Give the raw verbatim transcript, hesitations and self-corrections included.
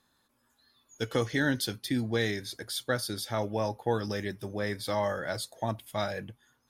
The coherence of two waves expresses how well correlated the waves are as quantified